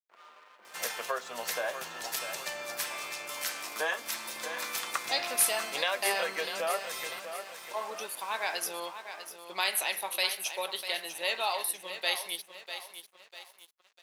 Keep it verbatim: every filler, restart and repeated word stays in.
That's the first one we'll say. Ben? Hey Christian. Ähm, oh, gute Frage. Also, du meinst einfach, welchen Sport ich gerne selber ausübe und welchen ich